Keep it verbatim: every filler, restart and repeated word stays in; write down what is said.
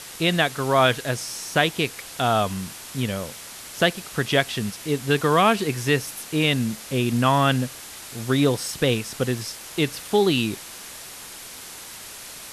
in that garage as psychic, um, you know, psychic projections. It, the garage exists in a non-real space, but it's it's fully